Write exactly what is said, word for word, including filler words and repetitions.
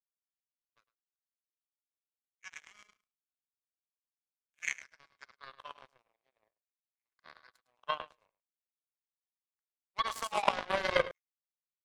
What are some of my